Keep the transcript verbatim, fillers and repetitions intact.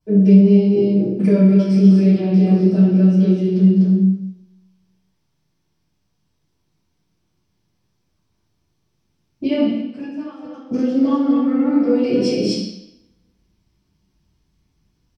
Beni görmek için buraya geldi. O yüzden biraz gerildim. Ya dikkate aldıklarını anlamıyorum ama böyle içi